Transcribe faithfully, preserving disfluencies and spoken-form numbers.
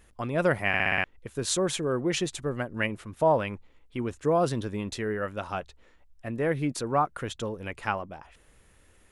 On the other hand, if the sorcerer wishes to prevent rain from falling, he withdraws into the interior of the hut, and there heats a rock crystal in a calabash.